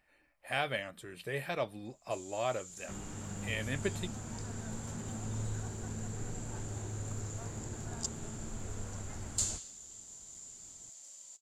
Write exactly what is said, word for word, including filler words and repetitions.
have answers. They had a, a lot of them. And in particular,